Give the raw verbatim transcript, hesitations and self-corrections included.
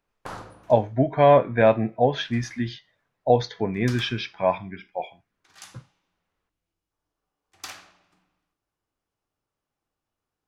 Auf Buka werden ausschließlich austronesische Sprachen gesprochen.